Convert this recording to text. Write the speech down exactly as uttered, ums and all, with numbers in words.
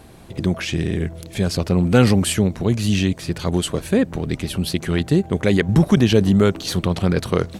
Et donc j'ai fait un certain nombre d'injonctions pour exiger que ces travaux soient faits pour des questions de sécurité. Donc là, il y a beaucoup déjà d'immeubles qui sont en train d'être